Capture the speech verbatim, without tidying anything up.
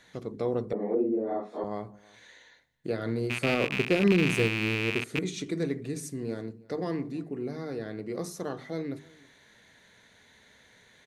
الدورة الدموية ف يعني فبتعمل زي ريفريش كده للجسم، يعني طبعا دي كلها يعني بيأثر على الحالة النفسية.